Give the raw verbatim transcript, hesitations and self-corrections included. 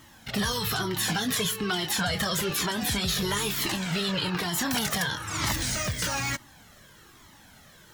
Lauf am zwanzigsten Mai zweitausendzwanzig live in Wien im Gasometer.